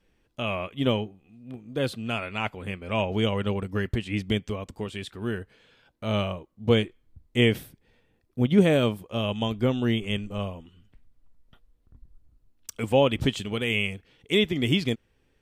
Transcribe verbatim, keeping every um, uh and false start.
Uh, you know, that's not a knock on him at all. We already know what a great pitcher he's been throughout the course of his career. Uh, but if when you have uh, Montgomery and um, Eovaldi pitching the way they in, anything that he's going to